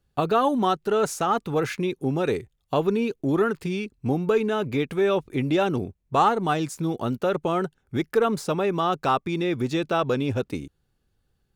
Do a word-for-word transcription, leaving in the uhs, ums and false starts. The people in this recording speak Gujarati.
અગાઉ માત્ર સાત વર્ષની ઉંમરે, અવનિ ઉરણથી, મુંબઈના ગેટ વે ઓફ ઇન્ડિયાનું, બાર માઈલ્સનું અંતર પણ, વિક્રમ સમયમાં કાપીને વિજેતા બની હતી.